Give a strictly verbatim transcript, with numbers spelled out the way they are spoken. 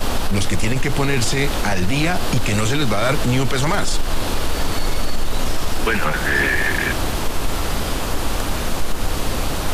los que tienen que ponerse al día y que no se les va a dar ni un peso más? Bueno, eh...